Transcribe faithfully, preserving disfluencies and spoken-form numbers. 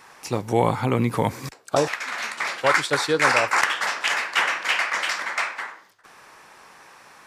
Labor. Hallo Nico. Hi, freut mich, dass ich hier sein darf.